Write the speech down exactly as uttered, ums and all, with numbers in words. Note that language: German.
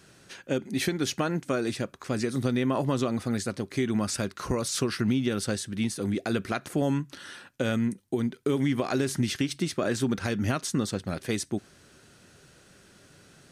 Ich finde es spannend, weil ich habe quasi als Unternehmer auch mal so angefangen, dass ich dachte, okay, du machst halt Cross-Social Media, das heißt, du bedienst irgendwie alle Plattformen ähm, und irgendwie war alles nicht richtig, war alles so mit halbem Herzen, das heißt, man hat Facebook,